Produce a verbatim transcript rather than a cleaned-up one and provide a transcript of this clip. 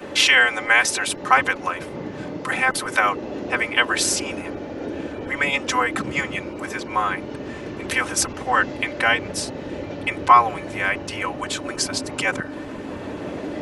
share in the Master's private life, perhaps without having ever seen him. We may enjoy communion with his mind and feel his support and guidance in following the ideal which links us together.